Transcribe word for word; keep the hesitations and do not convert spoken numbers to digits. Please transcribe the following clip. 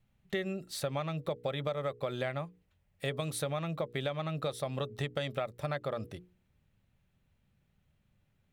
Captain ସେମାନଙ୍କ ପରିବାରର କଲ୍ୟାଣ ଏବଂ ସେମାନଙ୍କ ପିଲାମାନଙ୍କ ସମୃଦ୍ଧି ପାଇଁ ପ୍ରାର୍ଥନା କରନ୍ତି।